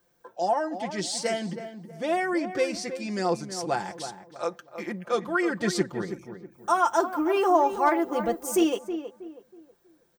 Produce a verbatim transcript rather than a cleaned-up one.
armed to just send very basic emails at Slacks. Uh, agree or disagree? Uh, agree wholeheartedly, but see...